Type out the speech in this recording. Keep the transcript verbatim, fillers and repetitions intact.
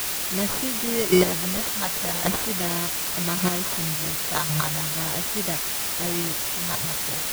ꯉꯁꯤꯒꯤ ꯏꯂꯦꯚꯦꯟ ꯃꯊꯦꯜ ꯑꯁꯤꯗ ꯃꯍꯩꯁꯤꯡꯒꯤ ꯆꯥꯡ ꯃꯥꯟꯅꯕ ꯑꯁꯤꯗ ꯀꯔꯤ ꯁꯨꯅꯥꯠ ꯃꯊꯦꯜ